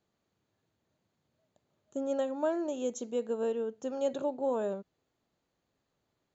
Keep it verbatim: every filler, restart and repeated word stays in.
ты ненормальный я тебе говорю ты мне другое